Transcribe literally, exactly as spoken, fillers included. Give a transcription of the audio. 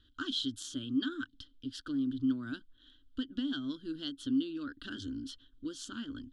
"I should say not," exclaimed Nora. But Belle, who had some New York cousins, was silent.